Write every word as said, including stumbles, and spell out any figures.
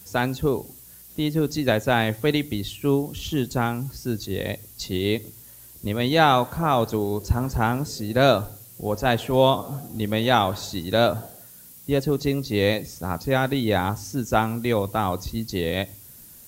三处。第一处记载在腓立比书四章四节，请你们要靠主常常喜乐。我在说，你们要喜乐。第二处经节，撒迦利亚四章六到七节。